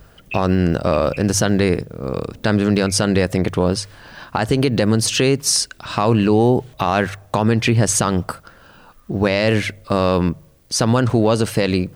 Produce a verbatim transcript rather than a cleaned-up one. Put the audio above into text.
on uh, in the Sunday, uh, Times of India on Sunday, I think it was. I think it demonstrates how low our commentary has sunk, where um, someone who was a fairly